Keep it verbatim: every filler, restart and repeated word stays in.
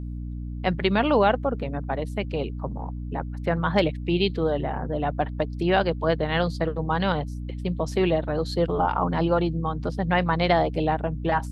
En primer lugar, porque me parece que el- como la cuestión más del espíritu, de la, de la perspectiva que puede tener un ser humano es, es imposible reducirla a un algoritmo, entonces no hay manera de que la reemplace.